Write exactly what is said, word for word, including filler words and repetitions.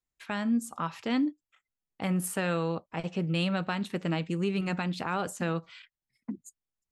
friends often. And so I could name a bunch, but then I'd be leaving a bunch out. So